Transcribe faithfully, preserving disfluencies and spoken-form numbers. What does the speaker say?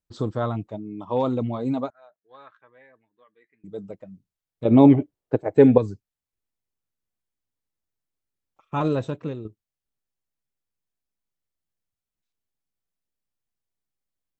مسلسل فعلا كان هو اللي موالينا بقى وخبايا موضوع بريكنج باد ده، كان كانهم قطعتين بازل. حل شكل ال...